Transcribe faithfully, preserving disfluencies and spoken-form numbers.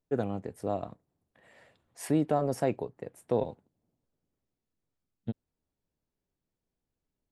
てたなってやつは、スイートサイコーってやつと、